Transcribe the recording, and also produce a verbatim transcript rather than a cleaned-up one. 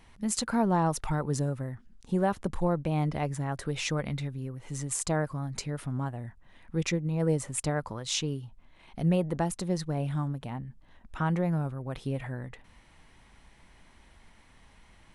Mister Carlyle's part was over. He left the poor band exiled to a short interview with his hysterical and tearful mother, Richard nearly as hysterical as she, and made the best of his way home again, pondering over what he had heard.